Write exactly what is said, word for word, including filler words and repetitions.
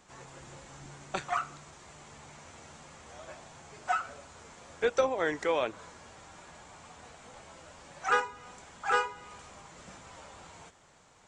Hit the horn, go on.